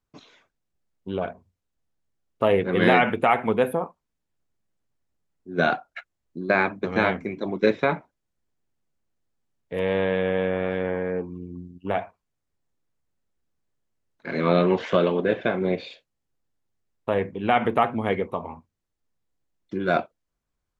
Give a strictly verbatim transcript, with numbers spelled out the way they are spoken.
لا. طيب اللاعب تمام. بتاعك مدافع؟ لا. اللاعب بتاعك تمام. انت مدافع؟ آه... لا. يعني ولا نص ولا مدافع، ماشي. طيب اللاعب بتاعك مهاجم طبعا؟ لا.